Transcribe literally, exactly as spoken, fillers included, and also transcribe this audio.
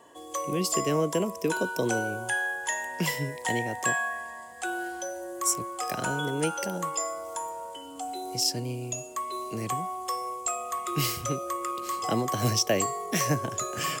無理して電話出なくてよかったのにありがとう。そっか、眠いか。一緒に寝るあ、もっと話したい